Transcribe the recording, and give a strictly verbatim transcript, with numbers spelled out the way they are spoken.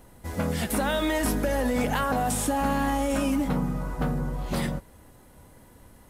Time is barely on our side.